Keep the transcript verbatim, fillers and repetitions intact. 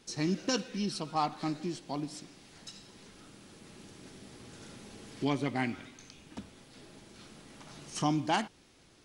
centerpiece of our country's policy was abandoned. From that